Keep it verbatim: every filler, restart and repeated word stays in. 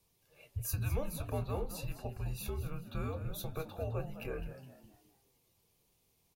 Il se demande cependant si les propositions de l'auteur ne sont pas trop radicales.